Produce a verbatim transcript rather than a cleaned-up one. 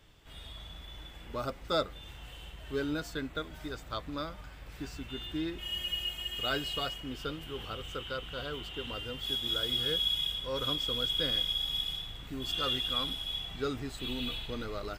बहत्तर wellness centre की स्थापना की स्वीकृति राज्य स्वास्थ्य मिशन जो भारत सरकार का है उसके माध्यम से दिलाई है और हम समझते हैं कि उसका भी काम जल्द ही शुरू होने वाला है।